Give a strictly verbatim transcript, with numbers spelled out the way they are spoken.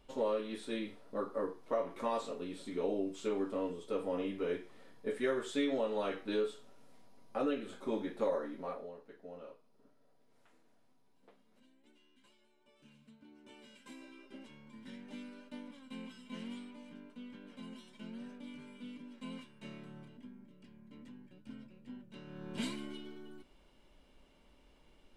Well, you see, or, or probably constantly, you see old Silvertones and stuff on eBay. If you ever see one like this, I think it's a cool guitar. You might want to pick one up.